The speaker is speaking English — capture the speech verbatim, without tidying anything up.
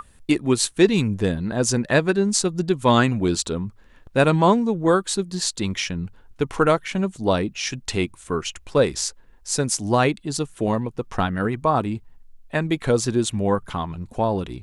It was fitting, then, as an evidence of the divine wisdom, that among the works of distinction the production of light should take first place, since light is a form of the primary body, and because it is more common quality.